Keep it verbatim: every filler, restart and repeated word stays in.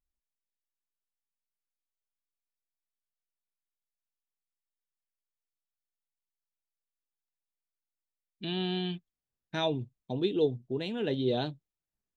Ừm, không không biết luôn, củ nén nó là gì ạ?